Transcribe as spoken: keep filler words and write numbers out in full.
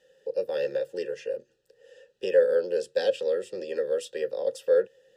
of I M F leadership. Peter earned his bachelor's from the University of Oxford